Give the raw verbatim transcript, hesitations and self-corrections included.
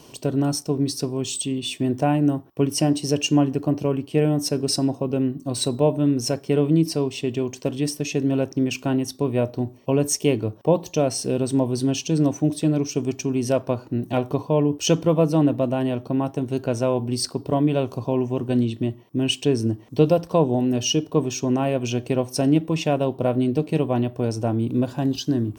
czternastą w miejscowości Świętajno policjanci zatrzymali do kontroli kierującego samochodem osobowym. Za kierownicą siedział czterdziestosiedmioletni mieszkaniec powiatu oleckiego. Podczas rozmowy z mężczyzną funkcjonariusze wyczuli zapach alkoholu. Przeprowadzone badanie alkomatem wykazało blisko promil alkoholu w organizmie mężczyzny. Dodatkowo szybko wyszło na jaw, że kierowca nie posiada uprawnień do kierowania pojazdami mechanicznymi.